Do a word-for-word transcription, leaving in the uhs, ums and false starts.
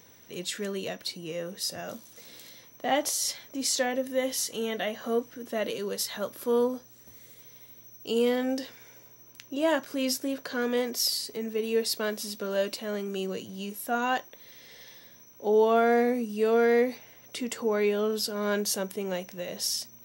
it's really up to you. So that's the start of this, and I hope that it was helpful. And yeah, please leave comments and video responses below telling me what you thought, or your tutorials on something like this.